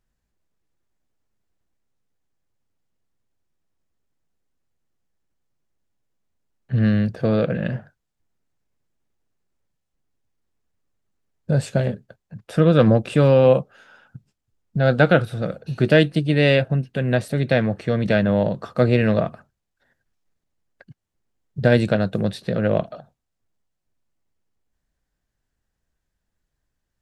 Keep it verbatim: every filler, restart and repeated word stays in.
うん、そうだね。確かに。それこそ目標、だからだからこそさ、具体的で本当に成し遂げたい目標みたいのを掲げるのが大事かなと思ってて、俺は。